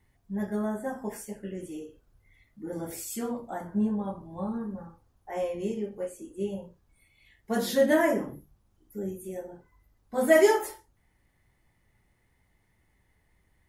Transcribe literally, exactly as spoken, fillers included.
На глазах у всех людей было все одним обманом, а я верю по сей день. Поджидаю, то и дело. Позовет